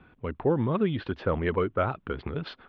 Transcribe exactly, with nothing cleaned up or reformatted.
My poor mother used to tell me about that business.